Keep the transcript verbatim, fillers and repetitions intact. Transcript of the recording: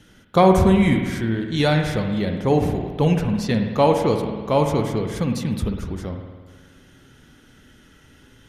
高春玉是义安省兖州府东城县高社总高社社盛庆村出生。